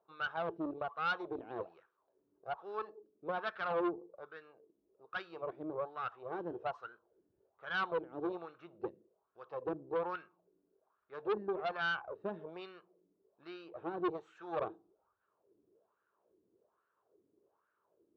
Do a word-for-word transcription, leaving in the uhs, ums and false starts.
أمهات المطالب العالية. يقول ما ذكره ابن القيم رحمه الله في هذا الفصل كلام عظيم جدا وتدبر يدل على فهم لهذه السورة